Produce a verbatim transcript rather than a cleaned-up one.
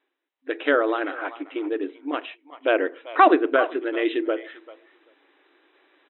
the Carolina hockey team that is much better. Probably the best in the nation, but